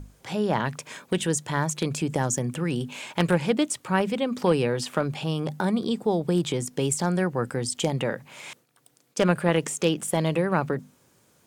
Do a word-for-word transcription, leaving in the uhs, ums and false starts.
Pay Act, which was passed in two thousand three and prohibits private employers from paying unequal wages based on their workers' gender. Democratic State Senator Robert